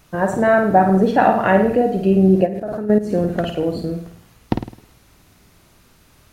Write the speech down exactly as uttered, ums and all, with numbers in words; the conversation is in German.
Maßnahmen waren sicher auch einige, die gegen die Genfer Konvention verstoßen.